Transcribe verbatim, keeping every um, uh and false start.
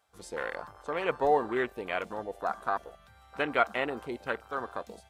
surface area. So I made a bow and weird thing out of normal flat copper. Then got N and K-type thermocouples.